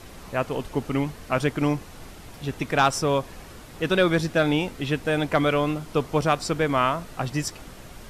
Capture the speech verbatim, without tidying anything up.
Já to odkopnu a řeknu, že ty kráso, je to neuvěřitelný, že ten Cameron to pořád v sobě má a vždycky,